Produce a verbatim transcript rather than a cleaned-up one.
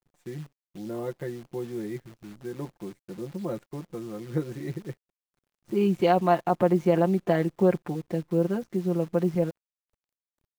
Sí, una vaca y un pollo de hijos, es de locos, de pronto mascotas o algo así. Sí, se ama- aparecía la mitad del cuerpo, ¿te acuerdas? Que solo aparecía la...